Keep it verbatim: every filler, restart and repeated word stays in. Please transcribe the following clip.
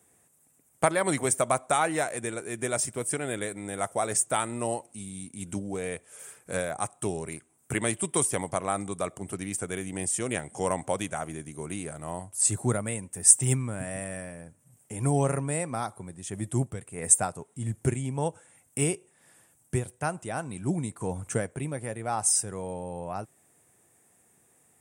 Parliamo di questa battaglia e, del, e della situazione nelle, nella quale stanno i, i due eh, attori. Prima di tutto stiamo parlando dal punto di vista delle dimensioni ancora un po' di Davide e di Golia, no? Sicuramente, Steam è enorme, ma come dicevi tu, perché è stato il primo e per tanti anni l'unico, cioè prima che arrivassero altri